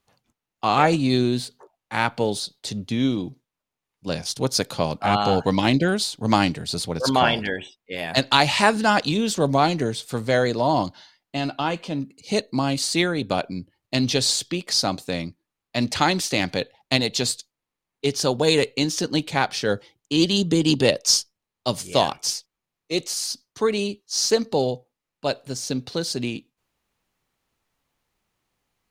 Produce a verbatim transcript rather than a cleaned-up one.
I use Apple's to-do list. What's it called? Apple uh, Reminders? Reminders is what it's reminders, called. Reminders, yeah. And I have not used Reminders for very long. And I can hit my Siri button and just speak something and timestamp it. And it just, it's a way to instantly capture itty bitty bits of yeah. thoughts. It's pretty simple, but the simplicity